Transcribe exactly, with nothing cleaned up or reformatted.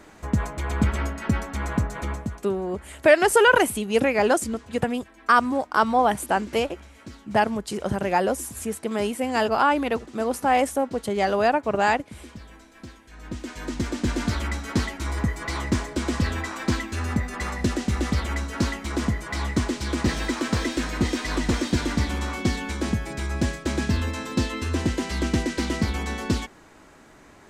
Tú. Pero no es solo recibir regalos, sino yo también amo, amo bastante dar muchísimos, o sea, regalos. Si es que me dicen algo, ay, me, me gusta esto, pues ya lo voy a recordar.